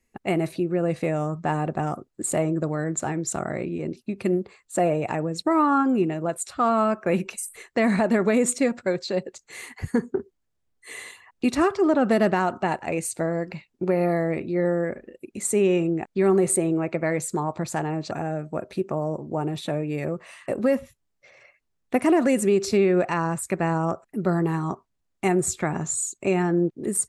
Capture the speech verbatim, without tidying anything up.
And if you really feel bad about saying the words, I'm sorry, and you can say, I was wrong, you know, let's talk. Like, there are other ways to approach it. You talked a little bit about that iceberg where you're seeing, you're only seeing like a very small percentage of what people want to show you. With that kind of leads me to ask about burnout and stress. And it's